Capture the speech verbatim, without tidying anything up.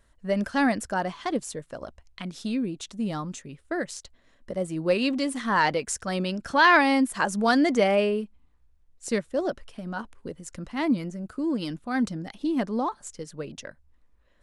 Then Clarence got ahead of Sir Philip, and he reached the elm tree first. But as he waved his hat, exclaiming, "Clarence has won the day," Sir Philip came up with his companions and coolly informed him that he had lost his wager.